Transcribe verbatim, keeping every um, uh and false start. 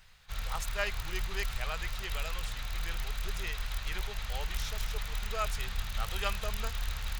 রাস্তায় ঘুরে ঘুরে খেলা দেখিয়ে বেড়ানো শিল্পীদের মধ্যে যে এরকম অবিশ্বাস্য প্রতিভা আছে তা তো জানতাম না।